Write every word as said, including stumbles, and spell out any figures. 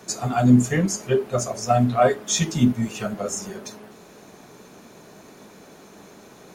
An einem Filmskript, das auf seinen drei Chitty-Büchern basiert.